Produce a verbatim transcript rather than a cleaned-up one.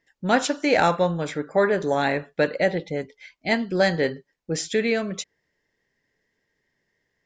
Much of the album was recorded live but edited and blended with studio material.